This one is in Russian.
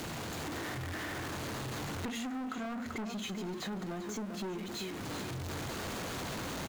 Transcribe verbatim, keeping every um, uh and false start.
Биржевой крах тысяча девятьсот двадцать девять.